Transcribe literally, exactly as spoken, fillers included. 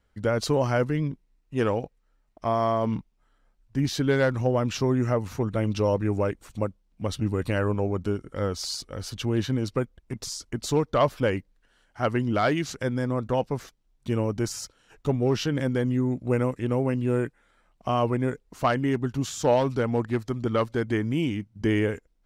that. So having, you know, um, these children at home, I'm sure you have a full-time job, your wife must be working. I don't know what the uh, situation is, but it's it's so tough, like having life and then on top of, you know, this commotion, and then you, when, you know, when you're, uh, when you're finally able to solve them or give them the love that they need, they